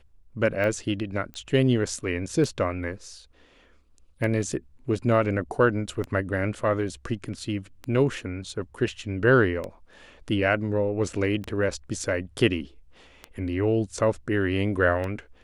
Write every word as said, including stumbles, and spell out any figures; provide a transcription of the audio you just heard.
But as he did not strenuously insist on this, and as it was not in accordance with my grandfather's preconceived notions of Christian burial, the Admiral was laid to rest beside Kitty, in the old South burying ground,